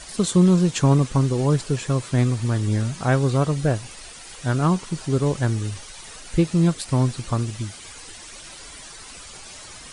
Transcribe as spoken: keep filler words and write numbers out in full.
So soon as it shone upon the oyster shell frame of my mirror, I was out of bed, and out with little Emily, picking up stones upon the beach.